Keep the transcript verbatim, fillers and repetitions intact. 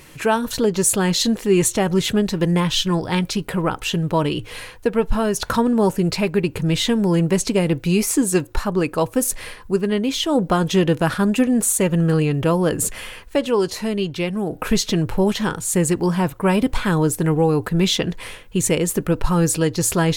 draft legislation for the establishment of a national anti-corruption body. The proposed Commonwealth Integrity Commission will investigate abuses of public office with an initial budget of one hundred seven million dollars. Federal Attorney General Christian Porter says it will have greater powers than a royal commission. He says the proposed legislation